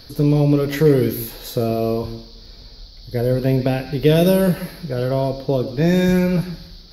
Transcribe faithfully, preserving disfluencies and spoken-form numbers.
It's the moment of truth. So got everything back together, got it all plugged in.